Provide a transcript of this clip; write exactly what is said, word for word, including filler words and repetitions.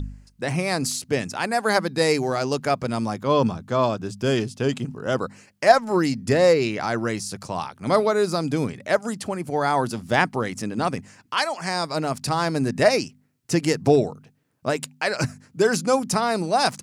The hand spins. I never have a day where I look up and I'm like, oh my God, this day is taking forever. Every day I race the clock, no matter what it is I'm doing. Every twenty-four hours evaporates into nothing. I don't have enough time in the day to get bored. Like, I don't, there's no time left.